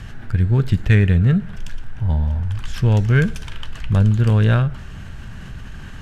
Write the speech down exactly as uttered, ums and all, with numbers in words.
그리고 디테일에는 어, 수업을 만들어야